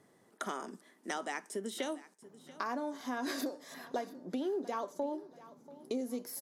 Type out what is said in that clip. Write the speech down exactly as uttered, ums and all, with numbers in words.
calm. Now back to the show. I don't have, like, being doubtful is